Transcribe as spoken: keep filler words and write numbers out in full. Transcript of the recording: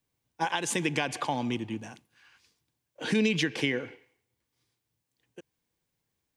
I, I just think that God's calling me to do that. Who needs your care?